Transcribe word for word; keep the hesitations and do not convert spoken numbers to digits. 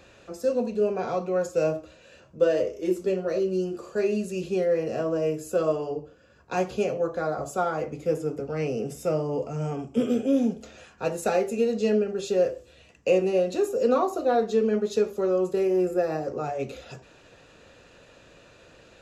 I'm still gonna be doing my outdoor stuff, but it's been raining crazy here in L A, so I can't work out outside because of the rain. So um, I decided to get a gym membership, and then just, and also got a gym membership for those days that like,